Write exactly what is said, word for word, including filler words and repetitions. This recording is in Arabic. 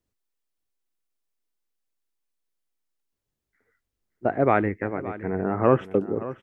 لا عيب عليك، عيب عليك، انا هرشتك برضه.